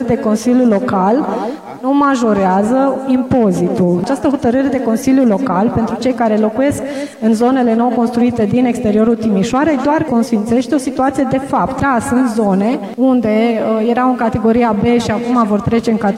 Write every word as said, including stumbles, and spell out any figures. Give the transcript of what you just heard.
de Consiliu Local nu majorează impozitul. Această hotărâre de Consiliu Local, pentru cei care locuiesc în zonele nou construite din exteriorul Timișoarei, doar consfințește o situație de fapt. Da, sunt zone unde uh, erau în categoria B și acum vor trece în categoria